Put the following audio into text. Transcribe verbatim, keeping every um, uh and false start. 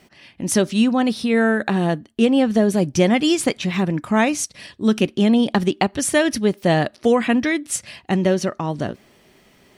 And so if you want to hear uh, any of those identities that you have in Christ, look at any of the episodes with the four hundreds, and those are all those.